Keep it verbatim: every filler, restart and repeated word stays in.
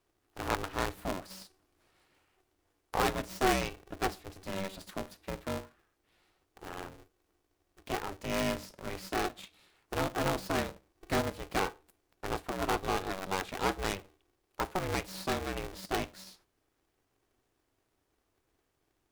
um, high force. I would say the best thing to do is just talk to people, um, get ideas, research, and, and also go with your gut. And that's probably what I've learned over the last year. I've made, I've probably made so many mistakes